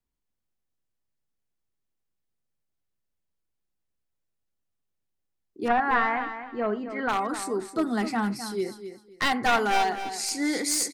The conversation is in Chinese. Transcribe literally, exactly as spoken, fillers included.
原来有一只老鼠蹦了上去，按到了狮狮